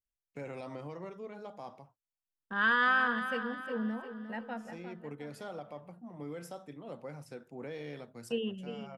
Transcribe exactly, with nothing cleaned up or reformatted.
Pero la mejor verdura es la papa. Ah, según tú, ¿no? La papa. Sí, porque, o sea, la papa es como muy versátil, ¿no? La puedes hacer puré, la puedes Sí, sancochar.